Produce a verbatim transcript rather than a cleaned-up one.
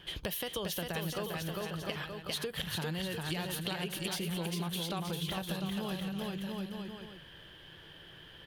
Bij Vettel is dat uiteindelijk ook, ook, ook ja, ja, stuk gegaan. En het, ja, het verklaar, ik, ik zie bijvoorbeeld Max Verstappen, die gaat daar nooit, nooit, nooit, nooit.